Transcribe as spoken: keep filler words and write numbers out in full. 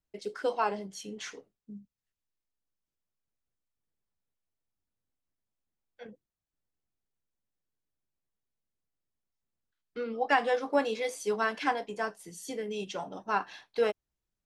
就刻画的很清楚。嗯嗯嗯，我感觉如果你是喜欢看的比较仔细的那种的话，对。